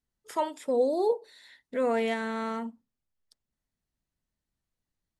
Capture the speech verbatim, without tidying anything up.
phong phú rồi, à,